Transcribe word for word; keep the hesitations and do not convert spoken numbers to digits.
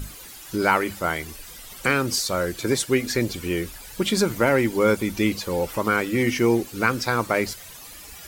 Larry Fane. And so to this week's interview, which is a very worthy detour from our usual Lantau-based